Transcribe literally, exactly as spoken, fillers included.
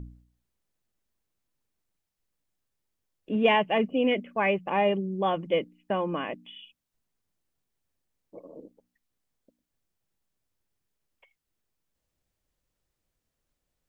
Yes, I've seen it twice. I loved it so much.